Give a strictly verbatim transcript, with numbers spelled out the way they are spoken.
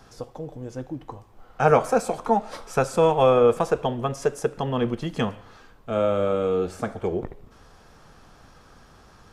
Ça sort quand? Combien ça coûte quoi? Alors, ça sort quand? Ça sort euh, fin septembre, vingt-sept septembre dans les boutiques, euh, cinquante euros.